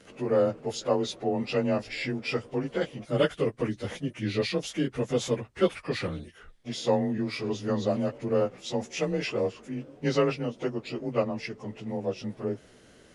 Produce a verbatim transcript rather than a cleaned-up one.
które powstały z połączenia sił trzech politechnik. Rektor Politechniki Rzeszowskiej profesor Piotr Koszelnik. I są już rozwiązania, które są w przemyśle i niezależnie od tego, czy uda nam się kontynuować ten projekt,